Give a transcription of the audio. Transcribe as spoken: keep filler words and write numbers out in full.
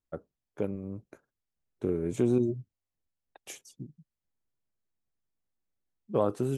跟对，就是对啊，这是